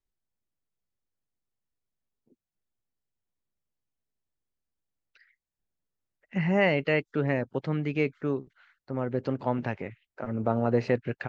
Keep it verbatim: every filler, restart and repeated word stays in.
হ্যাঁ, এটা একটু, হ্যাঁ প্রথম দিকে একটু তোমার বেতন কম থাকে, কারণ বাংলাদেশের প্রেক্ষাপটে